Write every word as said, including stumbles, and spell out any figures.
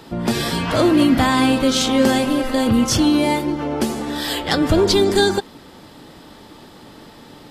不明白的是为何你情愿让风尘刻画